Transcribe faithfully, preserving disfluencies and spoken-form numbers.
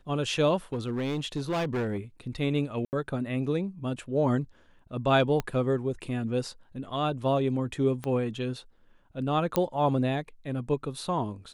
On a shelf was arranged his library, containing a work on angling, much worn, a Bible covered with canvas, an odd volume or two of voyages, a nautical almanac, and a book of songs.